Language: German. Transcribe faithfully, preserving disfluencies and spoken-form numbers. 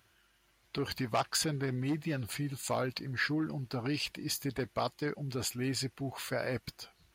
Durch die wachsende Medienvielfalt im Schulunterricht ist die Debatte um das Lesebuch verebbt.